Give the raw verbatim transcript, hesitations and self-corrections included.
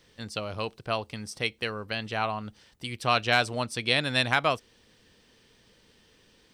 And so I hope the Pelicans take their revenge out on the Utah Jazz once again. And then how about